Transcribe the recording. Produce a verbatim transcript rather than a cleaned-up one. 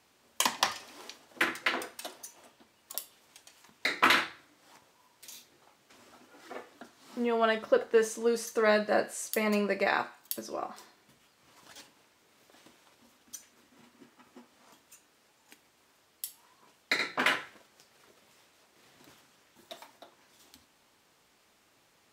And you'll want to clip this loose thread that's spanning the gap as well.